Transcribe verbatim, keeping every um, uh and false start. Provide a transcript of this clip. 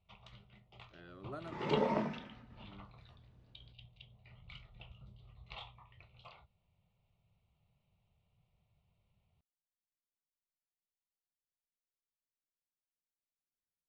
آه والله انا